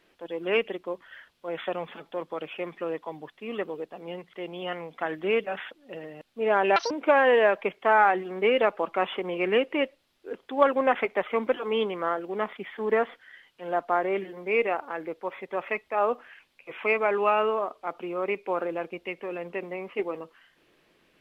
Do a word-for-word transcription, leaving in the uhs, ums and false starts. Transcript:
sector eléctrico, puede ser un factor, por ejemplo, de combustible, porque también tenían calderas. Eh, mira, la finca que está lindera por calle Miguelete tuvo alguna afectación, pero mínima, algunas fisuras en la pared lindera al depósito afectado, que fue evaluado a priori por el arquitecto de la Intendencia, y bueno,